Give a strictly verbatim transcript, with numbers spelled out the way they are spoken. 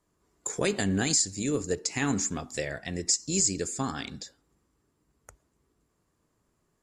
Quite a nice view of the town from up there, and it's easy to find.